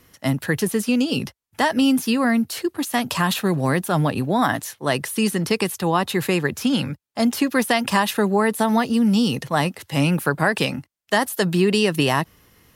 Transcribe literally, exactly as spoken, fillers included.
and purchases you need. That means you earn two percent cash rewards on what you want, like season tickets to watch your favorite team, and two percent cash rewards on what you need, like paying for parking. That's the beauty of the Act.